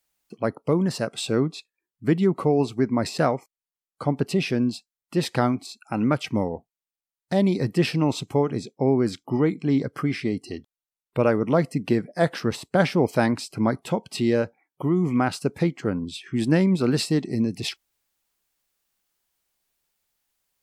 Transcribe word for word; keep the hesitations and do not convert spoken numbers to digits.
like bonus episodes, video calls with myself, competitions, discounts, and much more. Any additional support is always greatly appreciated, but I would like to give extra special thanks to my top tier Groove Master patrons, whose names are listed in the description.